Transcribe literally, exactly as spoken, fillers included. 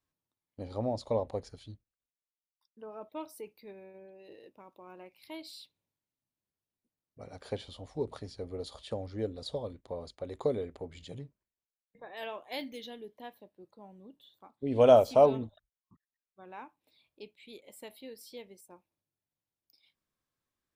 Mais vraiment, c'est quoi le rapport avec sa fille? Le rapport, c'est que par rapport à la crèche, Bah, la crèche, elle s'en fout. Après, si elle veut la sortir en juillet, elle la sort. Elle est pas... C'est pas l'école, elle est pas obligée d'y aller. bah, alors elle, déjà, le taf, elle peut qu'en août. Enfin, Oui, voilà, ça oui. maximum, voilà. Et puis, sa fille aussi avait ça.